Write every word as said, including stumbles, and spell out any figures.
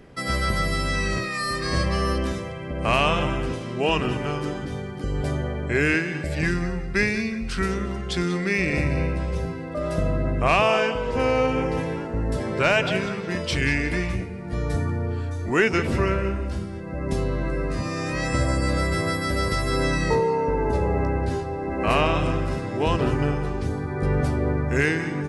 I wanna know if you've been true to me. I've heard that you've been cheating with a friend. I wanna know if